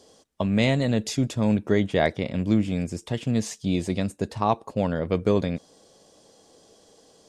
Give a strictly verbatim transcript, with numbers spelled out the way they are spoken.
A man in a two-toned gray jacket and blue jeans is touching his skis against the top corner of a building.